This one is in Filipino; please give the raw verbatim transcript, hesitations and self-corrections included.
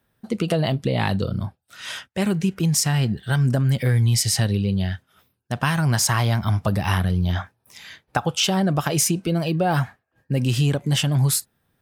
Typical na empleyado, no? Pero deep inside, ramdam ni Ernie sa sarili niya na parang nasayang ang pag-aaral niya. Takot siya na baka isipin ng iba, naghihirap na siya ng husto